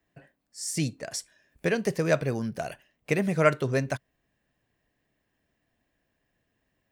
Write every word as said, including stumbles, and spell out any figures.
citas. Pero antes te voy a preguntar, ¿querés mejorar tus ventas